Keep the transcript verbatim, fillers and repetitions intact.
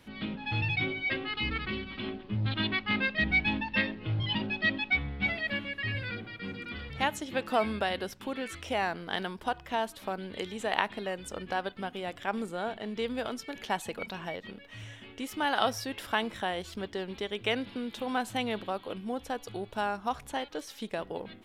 Herzlich willkommen bei Des Pudels Kern, einem Podcast von Elisa Erkelenz und David Maria Gramse, in dem wir uns mit Klassik unterhalten. Diesmal aus Südfrankreich mit dem Dirigenten Thomas Hengelbrock und Mozarts Oper Hochzeit des Figaro.